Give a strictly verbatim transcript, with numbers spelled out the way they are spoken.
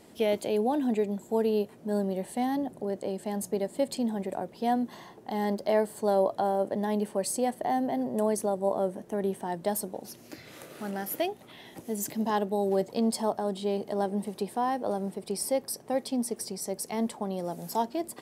Get a one hundred forty millimeter fan with a fan speed of fifteen hundred R P M and airflow of ninety-four C F M and noise level of thirty-five decibels. One last thing, this is compatible with Intel L G A eleven fifty-five, eleven fifty-six, thirteen sixty-six, and twenty eleven sockets.